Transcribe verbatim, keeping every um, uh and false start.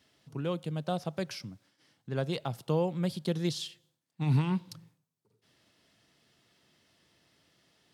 που λέω και μετά θα παίξουμε. Δηλαδή αυτό με έχει κερδίσει. Mm-hmm.